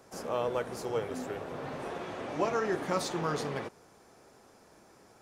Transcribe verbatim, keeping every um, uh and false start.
uh, like the solar industry. What are your customers in the